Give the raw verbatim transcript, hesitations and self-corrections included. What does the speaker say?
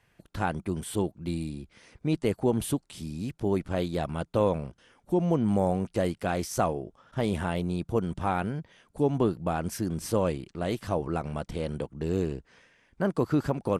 ท่านจงโชคดีมีแต่ความสุขขีโพยภัยอย่ามาต้องความมุ่นมองใจกายเศร้าให้หายหนีพ้นผานความเบิกบานสื่นส้อยไหลเข้าหลังมาแทนดอกเด้อนั่นก็คือคำกร